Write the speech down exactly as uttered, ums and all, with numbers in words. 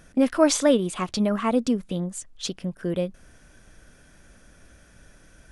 And of course ladies have to know how to do things, she concluded.